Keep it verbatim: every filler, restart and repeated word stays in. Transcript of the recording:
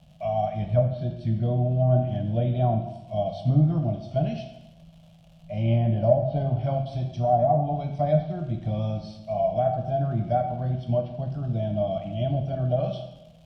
Uh, it helps it to go on and lay down uh, smoother when it's finished. And it also helps it dry out a little bit faster because uh, lacquer thinner evaporates much quicker than uh, enamel thinner does.